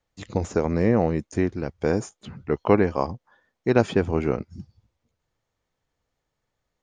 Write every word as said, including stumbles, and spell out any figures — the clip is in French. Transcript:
Les maladies concernées ont été la peste, le choléra et la fièvre jaune.